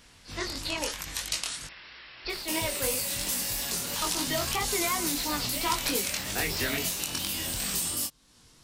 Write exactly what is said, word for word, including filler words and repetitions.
This is Jimmy. Just a minute, please. Uncle Bill, Captain Adams wants to talk to you. Thanks, Jimmy.